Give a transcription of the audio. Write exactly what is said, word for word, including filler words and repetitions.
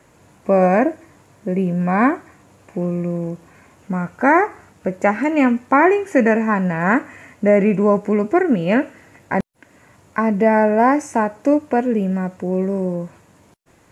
per lima puluh. Maka pecahan yang paling sederhana dari dua puluh per mil adalah satu per lima puluh.